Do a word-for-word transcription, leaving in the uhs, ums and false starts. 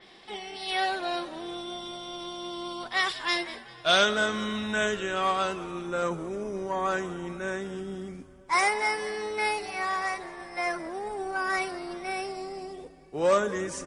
ألم نجعل له عينين ألم نجعل له عينين ولسانا